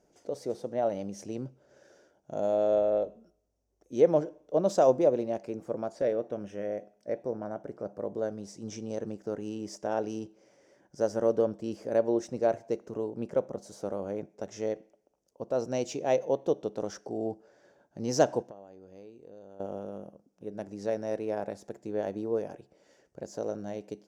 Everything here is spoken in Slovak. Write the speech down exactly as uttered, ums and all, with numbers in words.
To si osobne ale nemyslím. Je mož- ono sa objavili nejaké informácie aj o tom, že Apple má napríklad problémy s inžiniermi, ktorí stáli za zrodom tých revolučných architektúr mikroprocesorov. Hej. Takže otázne je, či aj o toto trošku nezakopávajú. Hej. Jednak dizajnéri a respektíve aj vývojári. Predsa len, hej, keď